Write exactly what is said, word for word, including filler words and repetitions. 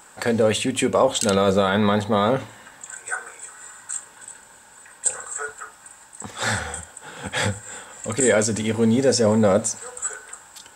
Könnte euch YouTube auch schneller sein manchmal. Okay, also die Ironie des Jahrhunderts.